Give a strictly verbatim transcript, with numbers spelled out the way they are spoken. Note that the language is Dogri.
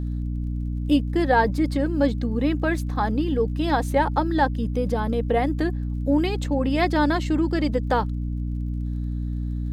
इक राज्य च मजदूरें पर स्थानी लोकें आसेआ हमला कीते जाने परैंत्त उ'नें छोड़ियै जाना शुरू करी दित्ता।